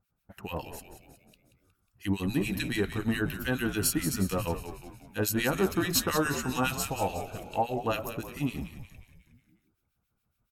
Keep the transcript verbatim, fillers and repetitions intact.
twelve. He will need to be a premier defender this season, though, as the other three starters from last fall have all left the team.